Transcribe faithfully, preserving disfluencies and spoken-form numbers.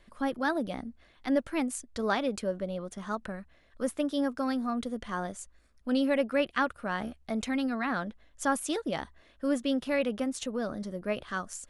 quite well again, and the prince, delighted to have been able to help her, was thinking of going home to the palace, when he heard a great outcry, and turning around, saw Celia, who was being carried against her will into the great house.